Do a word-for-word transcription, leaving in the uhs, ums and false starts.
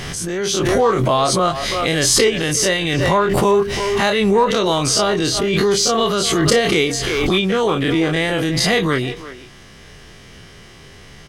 their support of Bosma in a statement saying, in part, quote, "Having worked alongside the Speaker, some of us for decades, we know him to be a man of integrity."